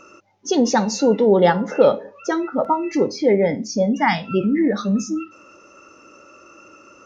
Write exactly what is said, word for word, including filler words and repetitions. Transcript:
镜像速度量测将可帮助确认潜在凌日恒星。